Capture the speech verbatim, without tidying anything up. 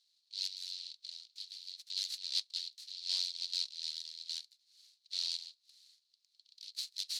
when you uh, do the installation or upgrade to Lion or your Mountain Lion. Um, it's, it's